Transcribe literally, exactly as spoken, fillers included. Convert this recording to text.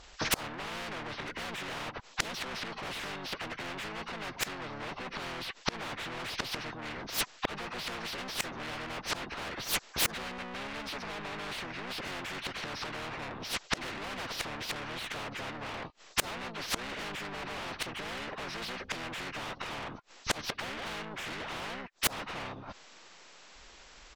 For more with Andrea, answer a few questions and Andrea will connect you with local pros who match your specific needs. I'll book a service instantly at an upfront price. So join the millions of homeowners who use Andrew to care for their homes. To get your next home service job done well. Download the free Andrew mobile app today or visit Andrew dot com. That's A N D R dot com.